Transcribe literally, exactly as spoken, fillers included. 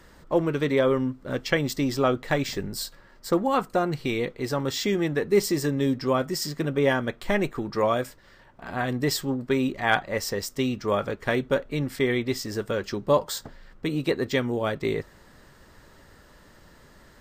on with the video and uh, change these locations. So what I've done here is I'm assuming that this is a new drive. This is going to be our mechanical drive, and this will be our S S D drive, okay? But in theory this is a virtual box, but you get the general idea.